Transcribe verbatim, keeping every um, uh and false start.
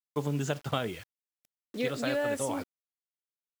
profundizar todavía. Yo, Quiero saber sobre todo.